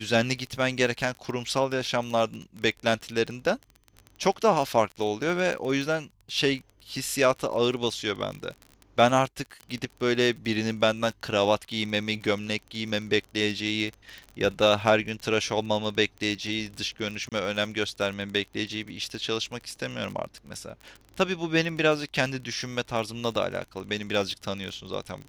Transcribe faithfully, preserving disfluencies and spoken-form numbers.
düzenli gitmen gereken kurumsal yaşamların beklentilerinden çok daha farklı oluyor ve o yüzden şey hissiyatı ağır basıyor bende. Ben artık gidip böyle birinin benden kravat giymemi, gömlek giymemi bekleyeceği ya da her gün tıraş olmamı bekleyeceği, dış görünüşüme önem göstermemi bekleyeceği bir işte çalışmak istemiyorum artık mesela. Tabii bu benim birazcık kendi düşünme tarzımla da alakalı. Beni birazcık tanıyorsun zaten bu